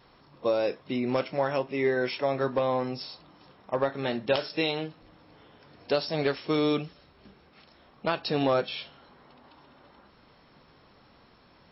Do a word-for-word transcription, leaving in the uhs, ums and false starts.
but be much more healthier, stronger bones. I recommend dusting, dusting their food, not too much.